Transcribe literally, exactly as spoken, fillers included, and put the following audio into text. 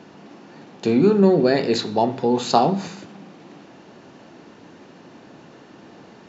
do you know where is Whampoa South